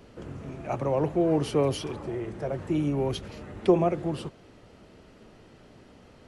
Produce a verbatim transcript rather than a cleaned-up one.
Aprobar los cursos, este, estar activos, tomar cursos.